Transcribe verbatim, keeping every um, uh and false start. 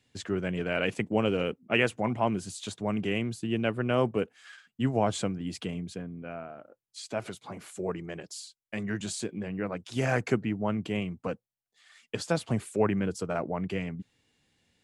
disagree with any of that. I think one of the, I guess one problem is it's just one game, so you never know. But you watch some of these games and uh, Steph is playing forty minutes and you're just sitting there and you're like, yeah, it could be one game. But if Steph's playing forty minutes of that one game,